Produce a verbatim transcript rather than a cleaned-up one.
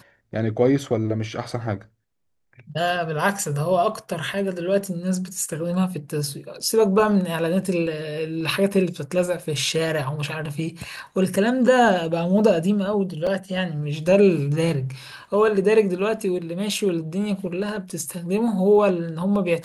يعني كويس ولا مش احسن حاجة؟ ده بالعكس، ده هو اكتر حاجة دلوقتي الناس بتستخدمها في التسويق. سيبك بقى من اعلانات ال- الحاجات اللي بتتلزق في الشارع ومش عارف ايه، والكلام ده بقى موضة قديمة قوي دلوقتي، يعني مش ده اللي دارج. هو اللي دارج دلوقتي واللي ماشي واللي الدنيا كلها بتستخدمه هو ان هم